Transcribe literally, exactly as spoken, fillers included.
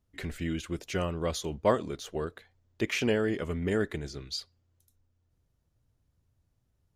confused with John Russell Bartlett's work, Dictionary of Americanisms.